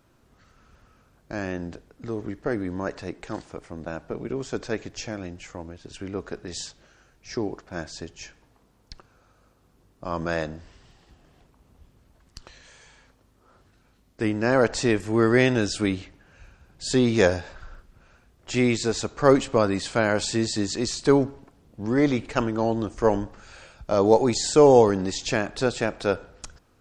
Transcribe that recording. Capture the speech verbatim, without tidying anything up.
And Lord, we pray we might take comfort from that, but we'd also take a challenge from it as we look at this short passage. Amen. The narrative we're in as we see uh, Jesus approached by these Pharisees is, is still really coming on from uh, what we saw in this chapter, chapter